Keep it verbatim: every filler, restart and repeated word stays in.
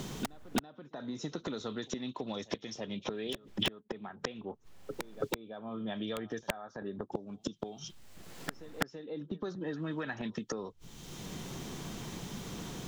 No, pero también siento que los hombres tienen como este pensamiento de yo te mantengo. Que digamos, mi amiga ahorita estaba saliendo con un tipo, pues el, pues el, el tipo es, es muy buena gente y todo.